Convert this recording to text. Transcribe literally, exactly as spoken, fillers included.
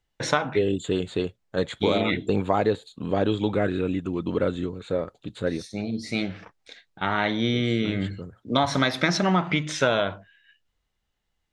sabe? Sei, sei, sei. É tipo, é, E tem várias, vários lugares ali do, do Brasil, essa pizzaria. sim, sim. Aí, Interessante, cara. nossa, mas pensa numa pizza.